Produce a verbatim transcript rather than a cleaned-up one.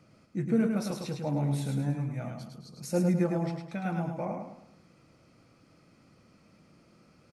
Il peut ne pas sortir pendant une semaine, ou bien ça ne lui dérange carrément pas.